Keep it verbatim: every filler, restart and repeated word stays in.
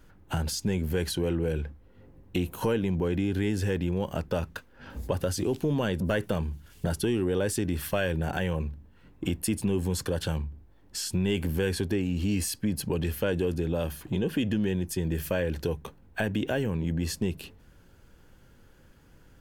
and snake vex well well. He coil him body, raise head, he won't attack. But as he open mind, bite him, na so he realize say the file na iron. He teeth no even scratch him. Snake vex so he he spit, but the file just dey laugh. You know if you do me anything, the file talk. I be iron, you be snake.